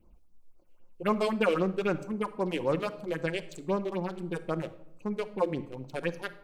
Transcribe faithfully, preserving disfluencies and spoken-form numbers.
이런 가운데 언론들은 총격범이 월마트 매장의 직원으로 확인됐다며 총격범이 경찰에